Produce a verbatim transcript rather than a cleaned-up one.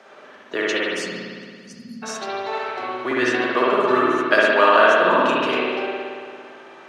They're chickens. We visit the Book of Ruth as well as the Monkey Cave.